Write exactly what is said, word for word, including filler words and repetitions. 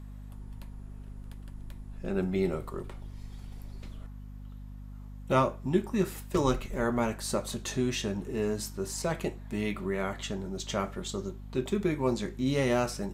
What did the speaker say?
an amino group. Now, nucleophilic aromatic substitution is the second big reaction in this chapter. So the, the two big ones are E A S and